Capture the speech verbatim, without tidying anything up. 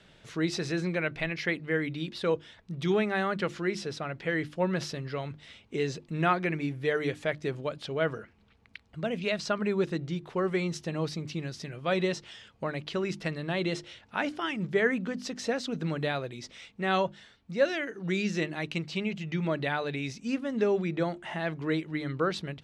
Pheresis isn't going to penetrate very deep, so doing iontophoresis on a piriformis syndrome is not going to be very effective whatsoever. But if you have somebody with a De Quervain stenosing tenosynovitis or an Achilles tendonitis, I find very good success with the modalities. Now, the other reason I continue to do modalities, even though we don't have great reimbursement,